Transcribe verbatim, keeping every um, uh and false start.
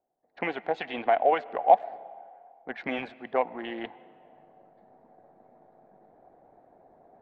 Tumor suppressor genes might always be off, which means we don't we